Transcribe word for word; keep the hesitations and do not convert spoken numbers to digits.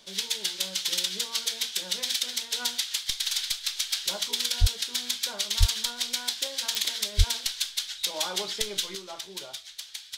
dura, señores, que a veces me da. La cura resulta más mala que la enfermedad. So I was singing for you La Cura.